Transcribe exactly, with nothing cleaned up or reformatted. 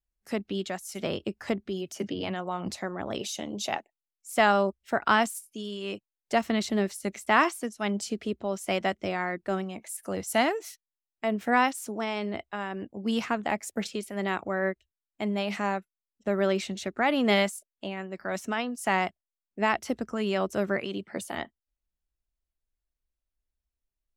could be just to date. It could be to be in a long-term relationship. So for us, the definition of success is when two people say that they are going exclusive. And for us, when um, we have the expertise in the network and they have the relationship readiness and the growth mindset, that typically yields over eighty percent.